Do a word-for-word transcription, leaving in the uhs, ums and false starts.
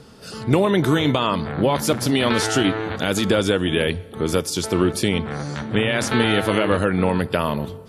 Norman Greenbaum walks up to me on the street, as he does every day, because that's just the routine, and he asked me if I've ever heard of Norm Macdonald.